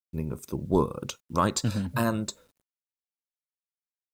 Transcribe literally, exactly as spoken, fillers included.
of the word, right? Mm-hmm. And